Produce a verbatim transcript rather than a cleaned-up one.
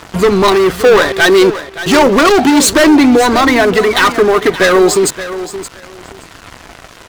the money for it. I mean, you will be spending more money on getting aftermarket barrels and